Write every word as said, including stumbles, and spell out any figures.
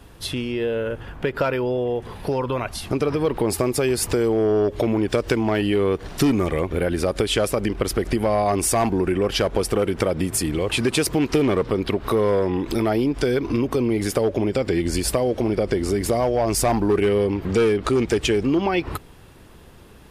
pe care o coordonați. Într-adevăr, Constanța este o comunitate mai tânără realizată și asta din perspectiva ansamblurilor și a păstrării tradițiilor. Și de ce spun tânără? Pentru că înainte, nu că nu exista o comunitate, exista o comunitate, existau ansambluri de cântece, numai